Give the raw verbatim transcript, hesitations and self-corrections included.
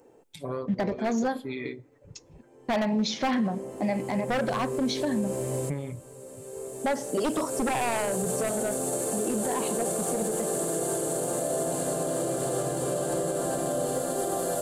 اه انت بتهزر؟ في ايه؟ فانا مش فاهمه، انا انا برضو قعدت مش فاهمه. مم. بس لقيت اختي بقى بتزغرط، لقيت بقى حاجات كتير بتحصل.